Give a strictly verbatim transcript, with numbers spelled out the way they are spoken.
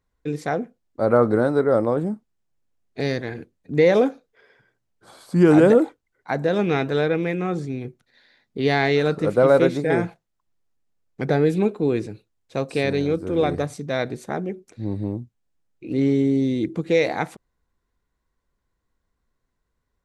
ele sabe? Era grande, era a loja? Era dela, Sim, a a, de- dela? a dela não, a dela era menorzinha. E aí ela A teve que dela era de quê? fechar da mesma coisa, só que era Sim, em outro lado da entendi. cidade, sabe? Uhum. E porque a